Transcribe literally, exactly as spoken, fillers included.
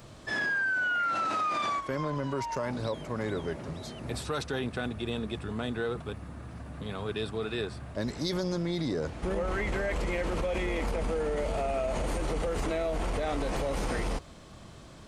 Family members trying to help tornado victims. It's frustrating trying to get in and get the remainder of it, but, you know, it is what it is. And even the media. We're redirecting everybody except for uh, essential personnel down to twelfth street.